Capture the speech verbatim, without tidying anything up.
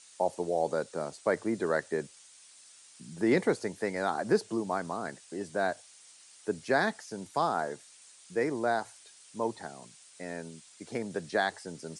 Off the Wall that uh, Spike Lee directed. The interesting thing, and I, this blew my mind, is that the Jackson Five, they left Motown and became the Jacksons and